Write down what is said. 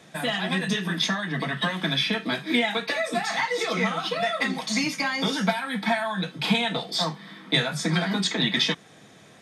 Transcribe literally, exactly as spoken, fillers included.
I had a different charger, but it broke in the shipment. Yeah. But that's, that's that is cute, cute, huh? Cute. And these guys... Those are battery-powered candles. Oh. Yeah, that's exactly... Mm-hmm. That's good. You can ship...